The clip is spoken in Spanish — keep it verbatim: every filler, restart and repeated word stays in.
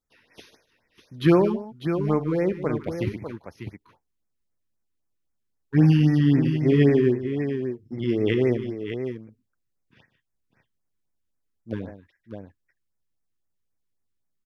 Yo, yo me voy a ir por el Pacífico. Por el Pacífico. Bien, bien, bien. Dale, dale.